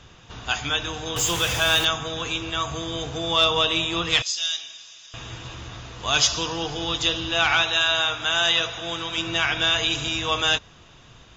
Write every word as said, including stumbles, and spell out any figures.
أحمده سبحانه إنه هو ولي الإحسان، وأشكره جل على ما يكون من نعمائه وما